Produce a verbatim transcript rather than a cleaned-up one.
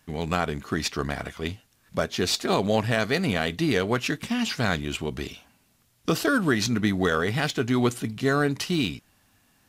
will not increase dramatically, but you still won't have any idea what your cash values will be. The third reason to be wary has to do with the guarantee.